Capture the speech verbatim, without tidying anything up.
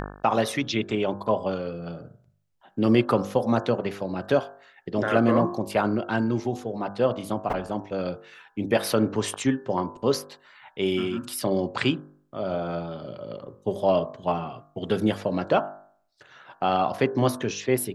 Par la suite, j'ai été encore euh, nommé comme formateur des formateurs. Et donc là, maintenant, quand il y a un, un nouveau formateur, disons par exemple, euh, une personne postule pour un poste et mm-hmm. qui sont pris euh, pour, pour, pour devenir formateur. Euh, en fait, moi, ce que je fais, c'est